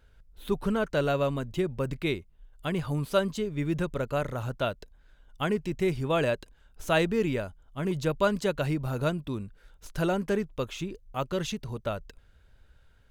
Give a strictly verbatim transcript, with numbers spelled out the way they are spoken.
सुखना तलावामध्ये बदके आणि हंसांचे विविध प्रकार राहतात आणि तिथे हिवाळ्यात सायबेरिया आणि जपानच्या काही भागांतून स्थलांतरित पक्षी आकर्षित होतात.